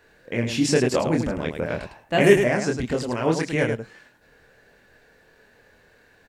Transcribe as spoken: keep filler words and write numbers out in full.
And she said it's always been like that. That's, and it hasn't, because when I was a kid,